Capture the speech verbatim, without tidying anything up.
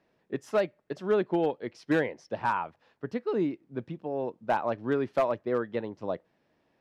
it's like, it's a really cool experience to have, particularly the people that like really felt like they were getting to like